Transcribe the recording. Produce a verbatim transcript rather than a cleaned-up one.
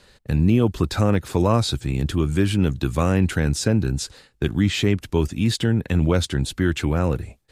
and Neoplatonic philosophy into a vision of divine transcendence that reshaped both Eastern and Western spirituality.